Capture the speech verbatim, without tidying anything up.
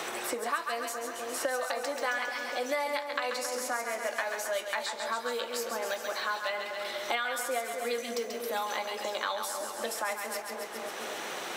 see what happens. So I did that, and then I just decided that I was like, I should probably explain like what happened. And honestly, I really didn't film anything else besides this